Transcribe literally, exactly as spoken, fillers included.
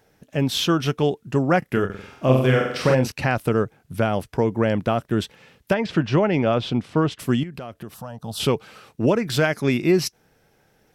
and surgical director of their transcatheter valve program. Doctors, thanks for joining us. And first for you, Doctor Frankel. So what exactly is